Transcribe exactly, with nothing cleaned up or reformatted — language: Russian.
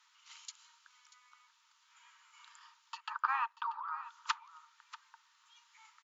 Ты такая дура.